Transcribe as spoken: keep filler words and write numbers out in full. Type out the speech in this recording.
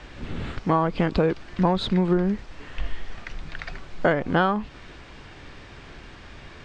Well, I can't type. Mouse mover. Alright, now